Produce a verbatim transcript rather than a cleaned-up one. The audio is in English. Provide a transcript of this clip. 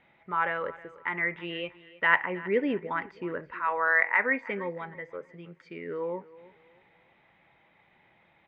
motto. It's this energy that I really want to empower every single one that is listening to